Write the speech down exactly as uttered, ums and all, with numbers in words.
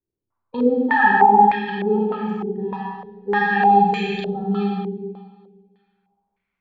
En esta batalla había que destacar la carencia de equipamiento.